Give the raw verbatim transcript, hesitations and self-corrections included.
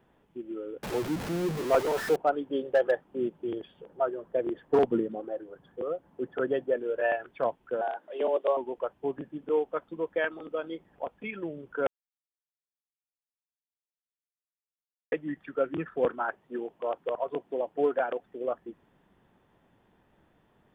kívül pozitív, nagyon sokan igénybe vették, és nagyon kevés probléma merült föl, úgyhogy egyelőre csak jó dolgokat, pozitív dolgokat tudok elmondani. A célunk, begyűjtjük az információkat azoktól a polgároktól, akik